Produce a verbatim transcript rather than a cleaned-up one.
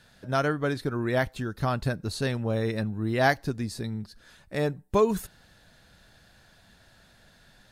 Not everybody's going to react to your content the same way and react to these things. And both